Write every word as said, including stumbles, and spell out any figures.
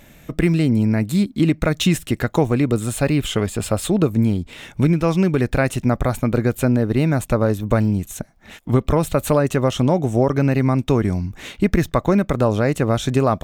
При выпрямлении ноги или прочистке какого-либо засорившегося сосуда в ней вы не должны были тратить напрасно драгоценное время, оставаясь в больнице. Вы просто отсылаете вашу ногу в органы-ремонториум и преспокойно продолжаете ваши дела,